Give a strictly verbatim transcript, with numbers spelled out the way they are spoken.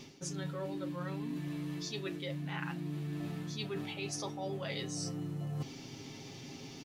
Wasn't a girl in the room, he would get mad. He would pace the hallways